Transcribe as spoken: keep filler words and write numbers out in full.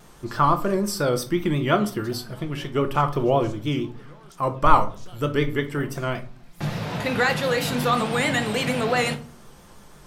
Confidence. So speaking of youngsters, I think we should go talk to Wally McGee about the big victory tonight. Congratulations on the win and leading the way.